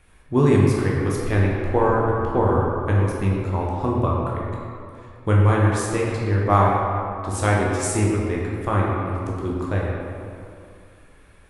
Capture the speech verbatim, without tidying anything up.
Williams Creek was panning poorer and poorer and was being called Humbug Creek, when miners staked nearby decided to see what they could find beneath the blue clay.